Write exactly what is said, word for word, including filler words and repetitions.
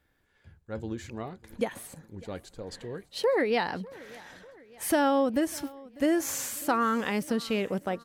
Revolution Rock? Yes. Would you like to tell a story? Sure, yeah. Sure, yeah. So this this song I associate with like